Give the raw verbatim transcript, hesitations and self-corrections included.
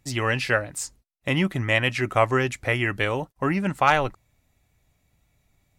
is your insurance. And you can manage your coverage, pay your bill, or even file a